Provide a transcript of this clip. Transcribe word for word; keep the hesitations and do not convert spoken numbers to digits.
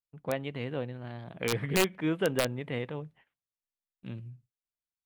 Quen như thế rồi nên là ừ, cứ cứ dần dần như thế thôi. Ừm.